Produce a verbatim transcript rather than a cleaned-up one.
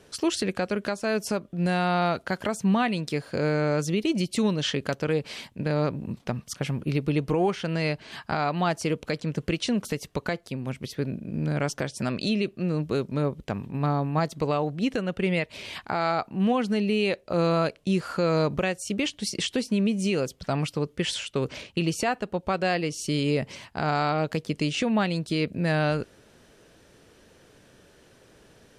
слушателей, которые касаются э, как раз маленьких э, зверей, детенышей, которые, э, там, скажем, или были брошены э, матерью по каким-то причинам, кстати, по каким, может быть, вы расскажете нам, или ну, э, там, мать была убита, например. А можно ли э, их брать себе, что, что с ними делать? Потому что вот пишут, что и лисята попадались, и э, какие-то еще маленькие... Э,